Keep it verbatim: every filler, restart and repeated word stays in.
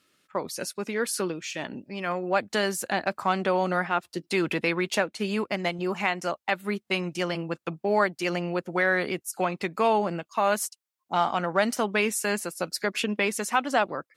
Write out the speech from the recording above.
process with your solution? You know, what does a, a condo owner have to do? Do they reach out to you and then you handle everything dealing with the board, dealing with where it's going to go and the cost uh, on a rental basis, a subscription basis? How does that work?